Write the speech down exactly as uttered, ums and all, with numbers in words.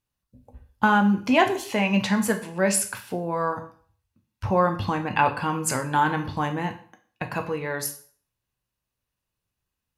Um, the other thing, in terms of risk for poor employment outcomes or non-employment a couple of years